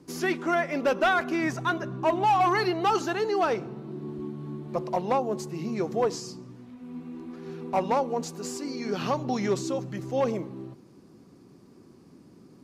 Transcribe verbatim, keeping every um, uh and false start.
secret in the darkies, and Allah already knows it anyway. But Allah wants to hear your voice. Allah wants to see you humble yourself before Him.